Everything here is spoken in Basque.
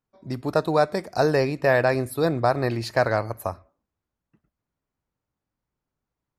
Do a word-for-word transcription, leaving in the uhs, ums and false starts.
Diputatu batek alde egitea eragin zuen barne liskar-garratza.